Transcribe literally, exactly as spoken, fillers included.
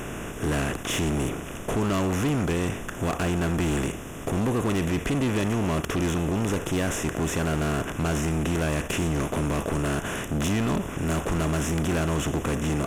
la chini. Kuna uvimbe wa aina mbili. Kumbuka kwenye vipindi vya nyuma tulizungumza kiasi kuhusiana na mazingira ya kinywa, kwamba kuna jino na kuna mazingira yanayozunguka jino